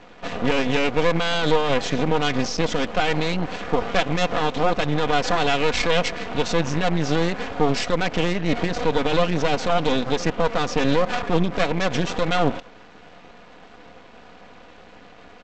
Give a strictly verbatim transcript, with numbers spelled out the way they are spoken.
Il y, a, il y a vraiment, là, excusez mon anglicisme, un timing pour permettre, entre autres, à l'innovation, à la recherche, de se dynamiser, pour justement créer des pistes de valorisation de, de ces potentiels-là, pour nous permettre justement